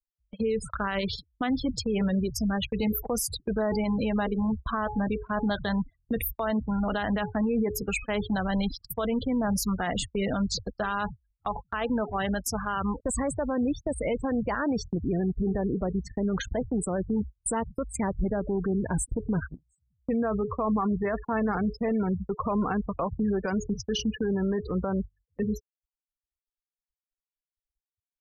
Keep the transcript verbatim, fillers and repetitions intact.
hilfreich, manche Themen, wie zum Beispiel den Frust über den ehemaligen Partner, die Partnerin mit Freunden oder in der Familie zu besprechen, aber nicht vor den Kindern zum Beispiel und da auch eigene Räume zu haben. Das heißt aber nicht, dass Eltern gar nicht mit ihren Kindern über die Trennung sprechen sollten, sagt Sozialpädagogin Astrid Machens. Kinder bekommen, haben sehr feine Antennen und die bekommen einfach auch diese ganzen Zwischentöne mit und dann ist es